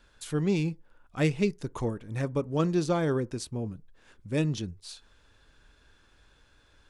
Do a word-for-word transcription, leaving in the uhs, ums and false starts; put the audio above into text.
As for me, I hate the court and have but one desire at this moment, vengeance.